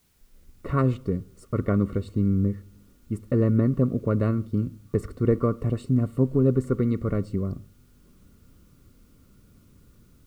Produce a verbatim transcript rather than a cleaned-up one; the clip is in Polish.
Każdy z organów roślinnych jest elementem układanki, bez którego ta roślina w ogóle by sobie nie poradziła.